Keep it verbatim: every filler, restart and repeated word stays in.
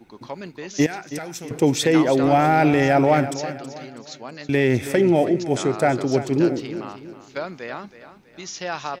gekommen bist. Ja, tau so tau sei awa le aloan. Le whaingo upo se o tātou atu nu. Firmware. Bisher